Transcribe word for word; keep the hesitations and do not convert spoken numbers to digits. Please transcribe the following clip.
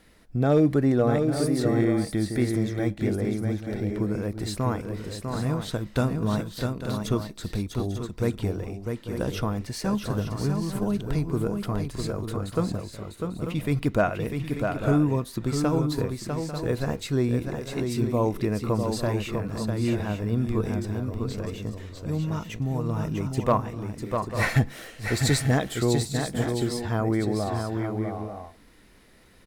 Nobody likes Nobody to likes do to business do regularly business with people that they dislike. They dislike. And they also don't they also like don't to like talk to people to people regularly, regularly that are trying to sell to them. We avoid people that are trying to sell to us, don't we? If you think about it, who wants to be sold to? So if actually it's involved in a conversation and you have an input into that conversation, you're much more likely to buy. It's just natural. It's just how we all are.